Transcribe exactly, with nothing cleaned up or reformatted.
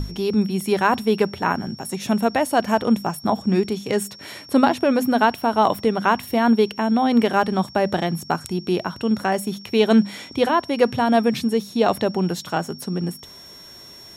geben, wie sie Radwege planen, was sich schon verbessert hat und was noch nötig ist. Zum Beispiel müssen Radfahrer auf dem Radfernweg R neun gerade noch bei Brenzbach die B achtunddreißig queren. Die Radwegeplaner wünschen sich hier auf der Bundesstraße zumindest